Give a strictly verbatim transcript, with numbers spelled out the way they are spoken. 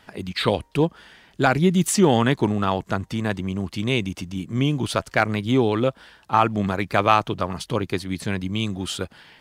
diciotto, la riedizione con una ottantina di minuti inediti di Mingus at Carnegie Hall, album ricavato da una storica esibizione di Mingus